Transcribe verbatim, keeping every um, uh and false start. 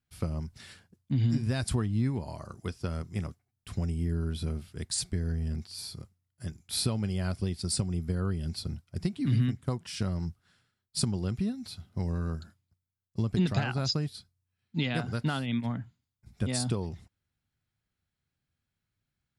um, mm-hmm. that's where you are with, uh, you know, twenty years of experience and so many athletes and so many variants. And I think you mm-hmm. even coach um, some Olympians or Olympic trials past. athletes. Yeah, yeah not anymore. That's yeah. still.